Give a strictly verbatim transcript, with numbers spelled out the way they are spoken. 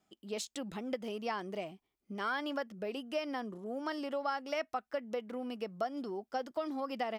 ಎಷ್ಟ್ ಭಂಡ್ ಧೈರ್ಯ ಅಂದ್ರೆ ನಾನಿವತ್ ಬೆಳಿಗ್ಗೆ ನನ್ ರೂಮಲ್ಲಿರುವಾಗ್ಲೇ ಪಕ್ಕದ್ ಬೆಡ್ರೂಮಿಗೆ ಬಂದು ಕದ್ಕೊಂಡ್ ಹೋಗಿದಾರೆ.